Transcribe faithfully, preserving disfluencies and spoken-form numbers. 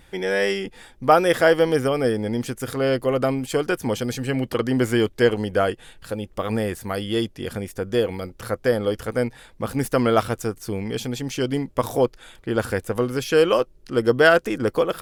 ענייני בני חי ומזון, עניינים שצריך לכל אדם שואל את עצמו, יש אנשים שמוטרדים בזה יותר מדי, איך אני אתפרנס, מה יהיה איתי, איך אני אסתדר, מה אתחתן, לא אתחתן, מכניס אותם ללחץ עצום. יש אנשים שיודעים פחות להילחץ, אבל זה שאלות לגבי העתיד, לכל אחד.